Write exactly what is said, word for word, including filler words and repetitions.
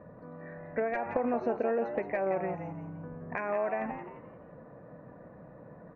ruega por nosotros los pecadores, ahora